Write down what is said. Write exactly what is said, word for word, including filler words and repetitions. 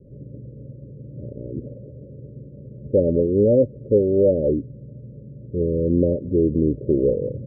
um, from left to right, and that gave me to where.